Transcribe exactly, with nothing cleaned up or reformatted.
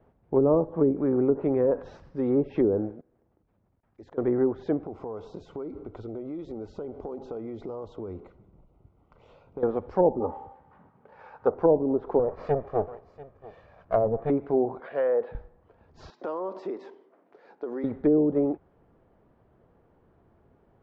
Well, last week we were looking at the issue, and it's going to be real simple for us this week because I'm using the same points I used last week. There was a problem. The problem was quite simple. Uh, the people had started the rebuilding